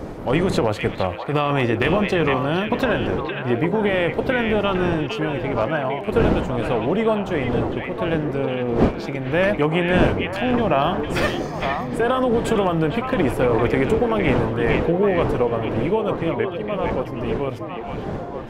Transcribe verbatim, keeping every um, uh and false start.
어 이거 진짜 맛있겠다. 그 다음에 이제 네 번째로는 포틀랜드. 이제 미국에 포틀랜드라는 지명이 되게 많아요. 포틀랜드 중에서 오리건주에 있는 그 포틀랜드식인데 여기는 석류랑 세라노 고추로 만든 피클이 있어요. 되게 조그만 게 있는데 그거가 들어가는데 이거는 그냥 맵기만 할 것 같은데 이거